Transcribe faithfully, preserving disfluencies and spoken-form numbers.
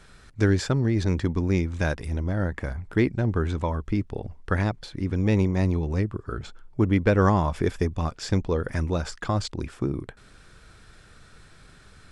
There is some reason to believe that in America, great numbers of our people, perhaps even many manual laborers, would be better off if they bought simpler and less costly food.